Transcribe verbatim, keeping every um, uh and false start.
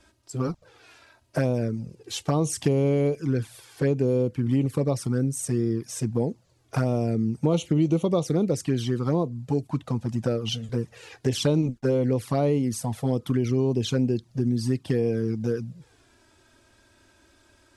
Tu vois? Euh, je pense que le fait de publier une fois par semaine, c'est, c'est bon. Euh, moi, je publie deux fois par semaine parce que j'ai vraiment beaucoup de compétiteurs. J'ai des, des chaînes de lo-fi, ils s'en font tous les jours, des chaînes de, de musique, euh, de,